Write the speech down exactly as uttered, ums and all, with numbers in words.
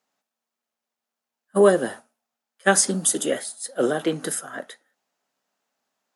However, Cassim suggests Aladdin to fight.